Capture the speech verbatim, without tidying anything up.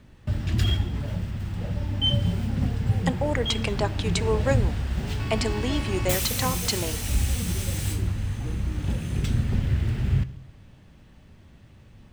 An order to conduct you to a room, and to leave you there to talk to me.